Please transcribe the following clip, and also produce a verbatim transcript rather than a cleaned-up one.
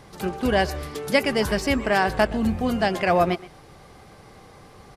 estructures, ja que des de sempre ha estat un punt d'encreuament.